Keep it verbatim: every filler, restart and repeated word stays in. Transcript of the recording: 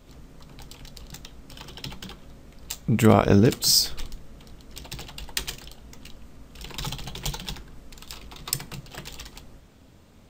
Draw ellipse.